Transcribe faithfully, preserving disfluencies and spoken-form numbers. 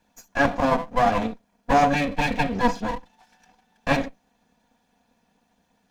f of y, well, we take it this way. X,